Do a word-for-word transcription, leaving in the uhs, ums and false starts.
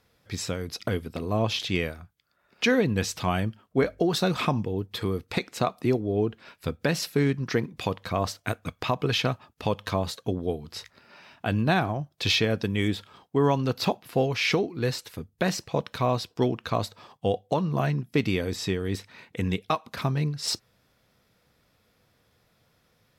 episodes over the last year. During this time, we're also humbled to have picked up the award for Best Food and Drink Podcast at the Publisher Podcast Awards. And now, to share the news, we're on the top four shortlist for Best Podcast, Broadcast or Online Video Series in the upcoming